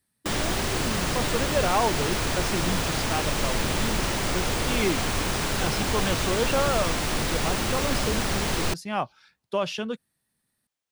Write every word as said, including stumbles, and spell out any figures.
O pastor Everaldo aí, que está servindo de escada para alguém, tanto que assim começou, eu já, já lancei no Twitter, assim, ó, tô achando que